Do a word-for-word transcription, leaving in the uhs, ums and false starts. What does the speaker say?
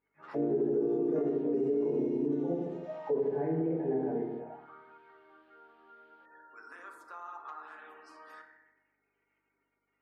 Con aire a la cabeza.